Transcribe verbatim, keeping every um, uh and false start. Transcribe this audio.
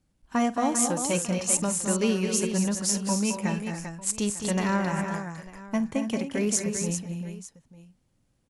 I have also taken to smoke the leaves of the Nux vomica, steeped in arak, and think it agrees with me.